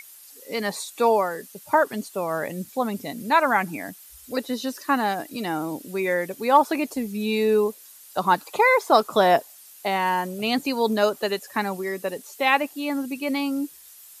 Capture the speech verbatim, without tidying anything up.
in a store, department store in Flemington, not around here, which is just kind of, you know, weird. We also get to view the Haunted Carousel clip, and Nancy will note that it's kind of weird that it's staticky in the beginning.